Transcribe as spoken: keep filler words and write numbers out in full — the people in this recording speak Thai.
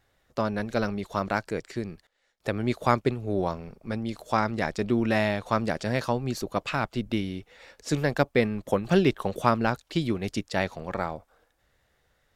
ตอนนั้นกำลังมีความรักเกิดขึ้นแต่มันมีความเป็นห่วงมันมีความอยากจะดูแลความอยากจะให้เขามีสุขภาพที่ดีซึ่งนั่นก็เป็นผลผลิตของความรักที่อยู่ในจิตใจของเรา